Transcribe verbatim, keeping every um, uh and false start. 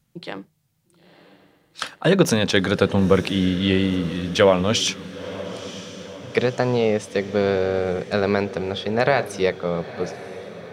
A jak oceniacie Gretę Thunberg i jej działalność? Greta nie jest jakby elementem naszej narracji jako